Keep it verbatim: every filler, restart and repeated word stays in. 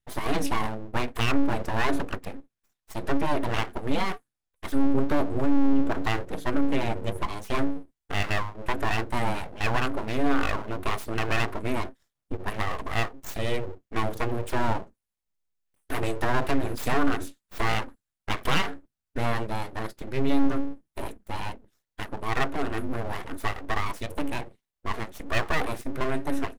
experiencia, un buen campo y todo eso, porque siento que la comida es un punto muy importante, eso es lo que diferencia a un restaurante de buena comida a uno que hace una buena comida. Y pues la verdad, sí, me gusta mucho también todo lo que mencionas. O sea, acá, de donde, donde estoy viviendo, este, la comida rápida no es muy buena. O sea, para decirte que la salchipapa es simplemente salchicha